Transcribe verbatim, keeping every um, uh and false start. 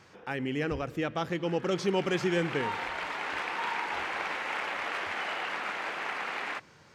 a Emiliano García Paje como próximo presidente.